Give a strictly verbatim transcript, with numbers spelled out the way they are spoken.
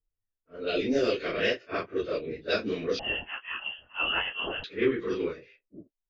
En la línia del cabaret ha protagonitzat nombrosos... Escriu i produeix.